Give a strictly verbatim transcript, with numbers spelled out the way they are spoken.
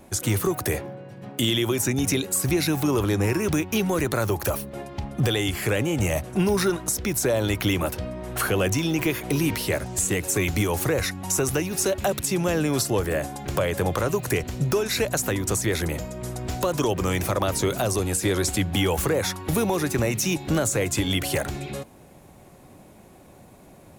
фрукты. Или вы ценитель свежевыловленной рыбы и морепродуктов. Для их хранения нужен специальный климат. В холодильниках Liebherr секции BioFresh создаются оптимальные условия, поэтому продукты дольше остаются свежими. Подробную информацию о зоне свежести BioFresh вы можете найти на сайте Liebherr.